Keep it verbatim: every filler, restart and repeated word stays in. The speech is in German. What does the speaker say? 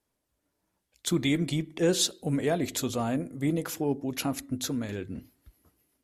Zudem gibt es, um ehrlich zu sein, wenig frohe Botschaften zu melden.